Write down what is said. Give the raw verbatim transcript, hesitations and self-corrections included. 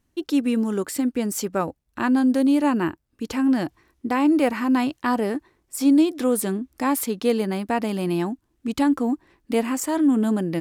गिबि मुलुग चेम्पियनशिपआव आनन्दनि राना बिथांनो दाइन देरहानाय आरो जिनै ड्र'जों गासै गेलेनाय बादायलायनायाव बिथांखौ देरहासार नुनो मोनदों।